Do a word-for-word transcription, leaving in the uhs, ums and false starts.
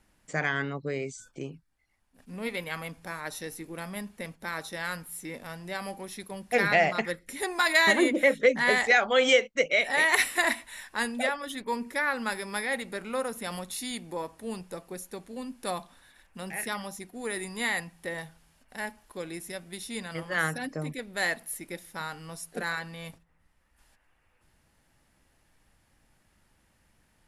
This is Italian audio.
saranno questi. Noi veniamo in pace, sicuramente in pace, anzi andiamoci con E beh, calma perché magari anche perché eh, siamo io e te. eh, andiamoci con calma che magari per loro siamo cibo, appunto, a questo punto non Eh, siamo sicure di niente. Eccoli, si avvicinano, ma senti Esatto. che versi che fanno, strani.